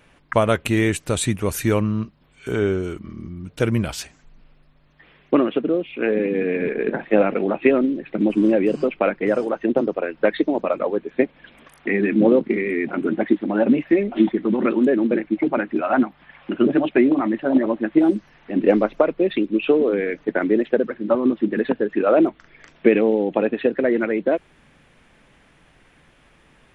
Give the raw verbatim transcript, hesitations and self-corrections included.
para que esta situación eh, terminase? Bueno, nosotros, eh, hacia la regulación, estamos muy abiertos para que haya regulación tanto para el taxi como para la V T C, eh, de modo que tanto el taxi se modernice y que todo redunde en un beneficio para el ciudadano. Nosotros hemos pedido una mesa de negociación entre ambas partes, incluso eh, que también esté representados los intereses del ciudadano, pero parece ser que la Generalitat